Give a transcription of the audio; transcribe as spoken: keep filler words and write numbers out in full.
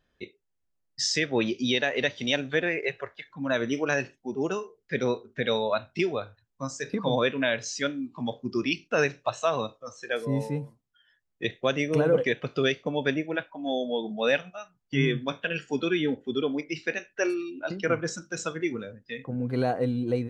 Eh, Sí, pues, y y era, era genial ver, eh, es porque es como una película del futuro, pero, pero antigua. Entonces, Sí, como po. ver una versión como futurista del pasado. Entonces era Sí, sí. como es cuático, Claro. porque después tú veis como películas como modernas que Mm, muestran el futuro y un futuro muy diferente al, al sí, que po. representa esa película. ¿Cachai? Como que la, el- la